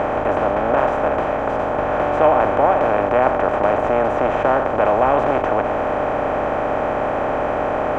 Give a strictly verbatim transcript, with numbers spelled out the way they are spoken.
is the method. So I bought an adapter for my C N C Shark that allows me to